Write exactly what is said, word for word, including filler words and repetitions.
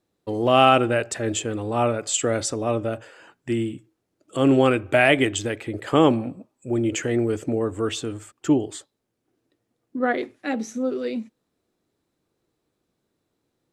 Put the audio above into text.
A lot of that tension, a lot of that stress, a lot of the the unwanted baggage that can come when you train with more aversive tools. Right, absolutely.